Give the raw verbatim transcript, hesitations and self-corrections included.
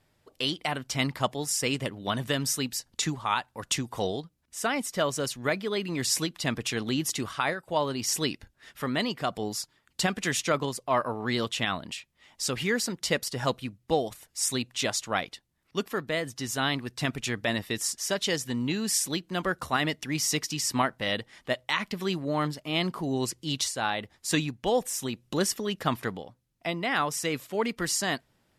Eight out of ten couples say that one of them sleeps too hot or too cold. Science tells us regulating your sleep temperature leads to higher quality sleep. For many couples, temperature struggles are a real challenge. So here are some tips to help you both sleep just right. Look for beds designed with temperature benefits, such as the new Sleep Number Climate three sixty Smart Bed that actively warms and cools each side so you both sleep blissfully comfortable. And now save forty percent